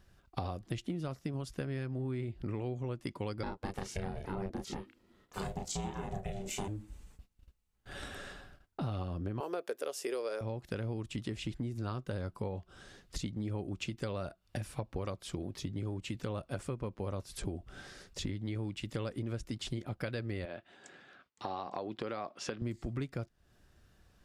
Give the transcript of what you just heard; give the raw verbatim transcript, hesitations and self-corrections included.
A dnešním vzácným hostem je můj dlouholetý kolega Petr Fialy. Ahoj Petře. Ahoj Petře a dobrý den všem. A my máme Petra Syrového, kterého určitě všichni znáte jako třídního učitele F A poradců, třídního učitele F P poradců, třídního učitele investiční akademie a autora sedmi publikací.